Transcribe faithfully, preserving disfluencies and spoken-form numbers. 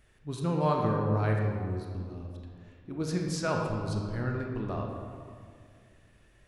It was no longer a rival who was beloved. It was himself who was apparently beloved.